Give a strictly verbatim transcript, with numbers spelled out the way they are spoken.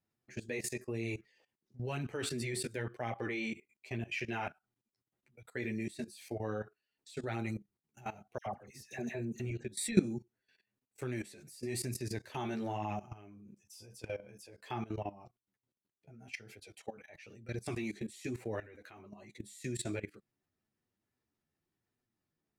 which was basically one person's use of their property can should not create a nuisance for surrounding uh, properties, and, and and you could sue for nuisance. Nuisance is a common law. Um, it's it's a it's a common law. I'm not sure if it's a tort actually, but it's something you can sue for under the common law. You can sue somebody for